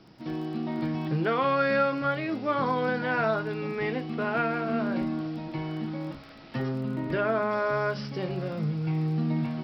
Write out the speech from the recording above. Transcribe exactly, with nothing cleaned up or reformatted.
And all your money rolling out the minute by, dust in the